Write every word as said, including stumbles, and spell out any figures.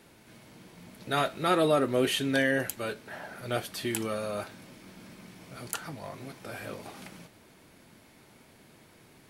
Not not a lot of motion there, but enough to, uh, oh come on, what the hell?